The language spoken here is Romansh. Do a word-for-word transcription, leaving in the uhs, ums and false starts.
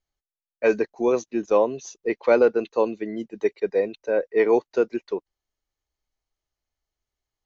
El decuors dils onns ei quella denton vegnida decadenta e rutta diltut.